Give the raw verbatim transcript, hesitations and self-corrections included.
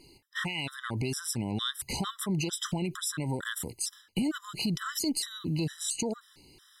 half our business and our life come from just twenty percent of our efforts. And he dives into the story